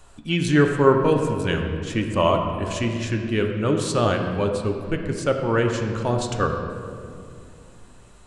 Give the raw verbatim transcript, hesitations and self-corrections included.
Easier for both of them, she thought, if she should give no sign of what so quick a separation cost her.